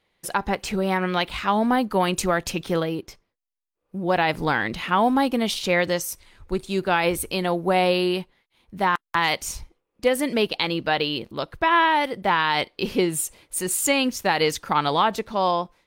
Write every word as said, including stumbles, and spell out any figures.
up at two a.m. I'm like, how am I going to articulate what I've learned? How am I going to share this with you guys in a way that doesn't make anybody look bad, that is succinct, that is chronological,